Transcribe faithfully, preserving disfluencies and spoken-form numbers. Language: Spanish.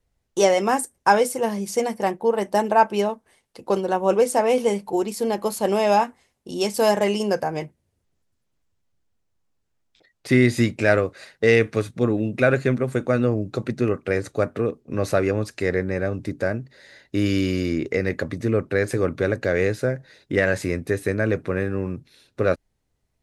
Y además, a veces las escenas transcurren tan rápido que cuando las volvés a ver le descubrís una cosa nueva y eso es re lindo también. Sí, sí, claro. Eh, pues por un claro ejemplo fue cuando un capítulo tres cuatro no sabíamos que Eren era un titán y en el capítulo tres se golpea la cabeza y a la siguiente escena le ponen un, por